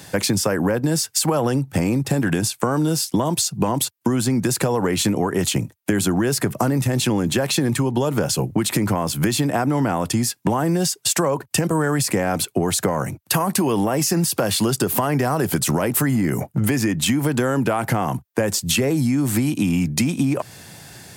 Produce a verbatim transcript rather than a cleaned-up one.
Injection site redness, swelling, pain, tenderness, firmness, lumps, bumps, bruising, discoloration, or itching. There's a risk of unintentional injection into a blood vessel, which can cause vision abnormalities, blindness, stroke, temporary scabs, or scarring. Talk to a licensed specialist to find out if it's right for you. Visit Juvederm dot com. That's J U V E D E R.